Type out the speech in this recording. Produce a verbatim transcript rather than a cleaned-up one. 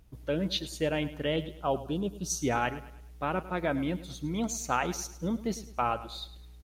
O T A N T será entregue ao beneficiário para pagamentos mensais antecipados.